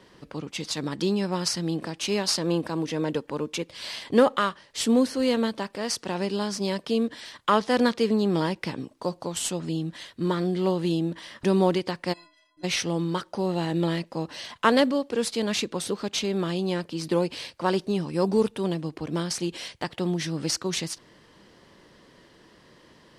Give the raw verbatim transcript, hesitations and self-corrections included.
doporučit třeba dýňová semínka, chia semínka můžeme doporučit. No a smoothujeme také zpravidla s nějakým alternativním mlékem, kokosovým, mandlovým, do módy také vešlo makové mléko, anebo prostě naši posluchači mají nějaký zdroj kvalitního jogurtu nebo podmáslí, tak to můžou vyzkoušet.